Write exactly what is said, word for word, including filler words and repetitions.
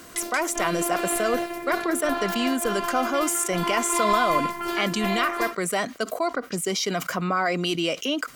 expressed on this episode represent the views of the co-hosts and guests alone and do not represent the corporate position of Kamari Media, Incorporated